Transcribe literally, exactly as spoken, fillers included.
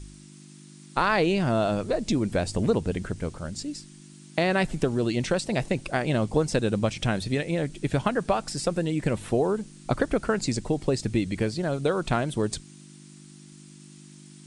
I, uh, I do invest a little bit in cryptocurrencies, and I think they're really interesting. I think, uh, you know, Glenn said it a bunch of times. If you, you know, if a hundred bucks is something that you can afford, a cryptocurrency is a cool place to be because, you know, there are times where it's